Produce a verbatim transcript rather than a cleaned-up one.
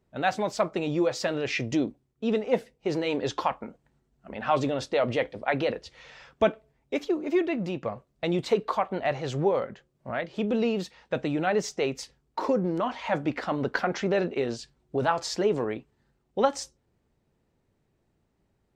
And that's not something a U S senator should do, even if his name is Cotton. I mean, how's he going to stay objective? I get it. But if you, if you dig deeper and you take Cotton at his word, right, he believes that the United States could not have become the country that it is without slavery. Well, that's